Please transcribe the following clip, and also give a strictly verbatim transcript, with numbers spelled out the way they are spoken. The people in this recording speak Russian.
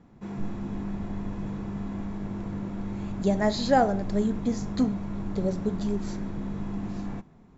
я нажала на твою пизду ты возбудился